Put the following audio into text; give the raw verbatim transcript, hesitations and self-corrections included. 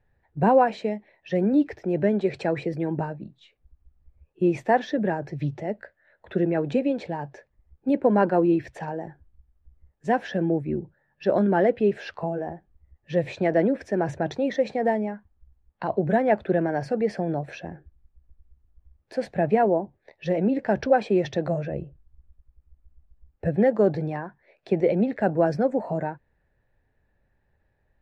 Bała się, że nikt nie będzie chciał się z nią bawić. Jej starszy brat Witek, który miał dziewięć lat, nie pomagał jej wcale. Zawsze mówił, że on ma lepiej w szkole, że w śniadaniówce ma smaczniejsze śniadania, a ubrania, które ma na sobie, są nowsze. Co sprawiało, że Emilka czuła się jeszcze gorzej. Pewnego dnia, kiedy Emilka była znowu chora,